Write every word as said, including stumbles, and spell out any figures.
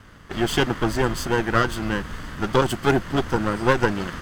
Još jedno pozivam sve građane da dođu prvi puta na gledanje